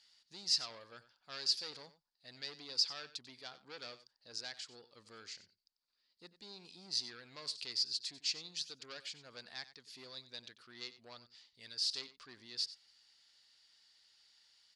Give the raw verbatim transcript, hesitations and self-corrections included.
These, however, are as fatal and may be as hard to be got rid of as actual aversion. It being easier in most cases to change the direction of an active feeling than to create one in a state previous